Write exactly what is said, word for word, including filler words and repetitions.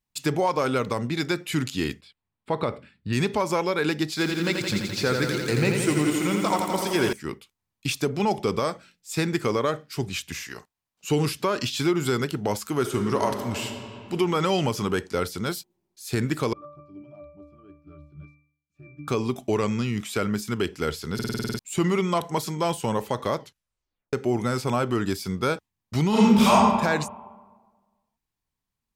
İşte bu adaylardan biri de Türkiye'ydi. Fakat yeni pazarlar ele geçirebilmek için içerideki emek sömürüsünün de artması gerekiyordu. İşte bu noktada sendikalara çok iş düşüyor. Sonuçta işçiler üzerindeki baskı ve sömürü artmış. Bu durumda ne olmasını beklersiniz? Sendikalara katılımın artmasını beklersiniz. Sendikalılık oranının yükselmesini beklersiniz. Sömürünün artmasından sonra fakat hep organize sanayi bölgesinde bunun tam tersi